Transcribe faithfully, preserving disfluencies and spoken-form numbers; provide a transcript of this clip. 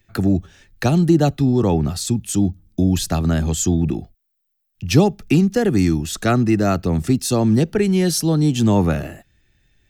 kandidatúrou na sudcu ústavného súdu. Job interview s kandidátom Ficom neprinieslo nič nové.